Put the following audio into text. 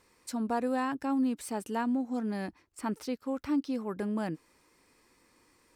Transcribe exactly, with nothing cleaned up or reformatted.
सम्बारूआ गावनि फिसाज्ला महरनो सानस्त्रिखौ थांखि हरदोंमोन.